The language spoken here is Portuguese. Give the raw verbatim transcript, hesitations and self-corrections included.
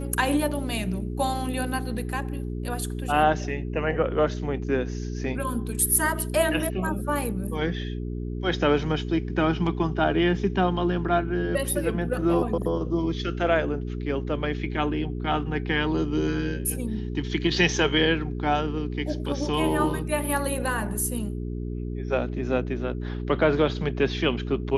A Ilha do Medo, com Leonardo DiCaprio. Eu acho que tu já Ah, viu. sim, também go- gosto muito desse, sim. Pronto, sabes? É a Esse mesma tu- vibe. Pois, pois estavas-me a explicar, estavas-me a contar esse e estava-me a lembrar eh, Deve ser precisamente por- do, olha. do Shutter Island, porque ele também fica ali um bocado naquela de. Sim. Tipo, ficas sem saber um bocado o que é que se O, o que passou. realmente é a realidade, sim. Exato, exato, exato. Por acaso gosto muito desses filmes que depois